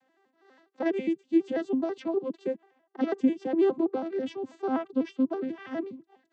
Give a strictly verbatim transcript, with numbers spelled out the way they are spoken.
ولی یکی از اون بچه ها بود که البته یه کمی هم با بقیه‌شون فرق داشت و برای همین